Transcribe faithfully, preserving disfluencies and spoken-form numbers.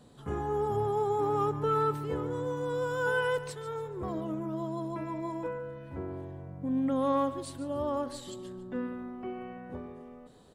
Hope of your tomorrow, when all is lost.